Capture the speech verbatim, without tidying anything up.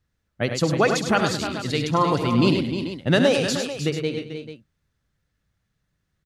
Right? So white supremacy is a term with a meaning. And then they, they, they, they